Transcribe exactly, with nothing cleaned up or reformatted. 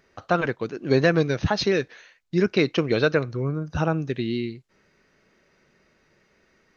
맞다 그랬거든. 왜냐면은 사실 이렇게 좀 여자들이랑 노는 사람들이